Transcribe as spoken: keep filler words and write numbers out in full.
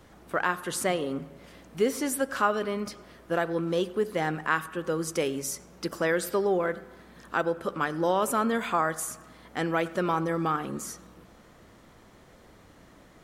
For after saying, "This is the covenant that I will make with them after those days," declares the Lord, "I will put my laws on their hearts and write them on their minds."